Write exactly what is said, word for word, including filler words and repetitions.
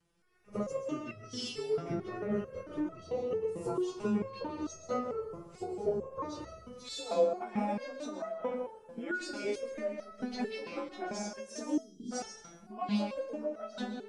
After the historic indictment that could result in the first criminal charges ever for a former president. So, I had to write about New York City is preparing for potential protests and civil wars, much like the former president.